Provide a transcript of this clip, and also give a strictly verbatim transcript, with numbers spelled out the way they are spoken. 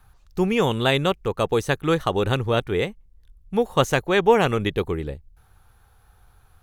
তুমি অনলাইনত টকা-পইচাক লৈ সাৱধান হোৱাটোৱে মোক সঁচাকৈয়ে বৰ আনন্দিত কৰিলে।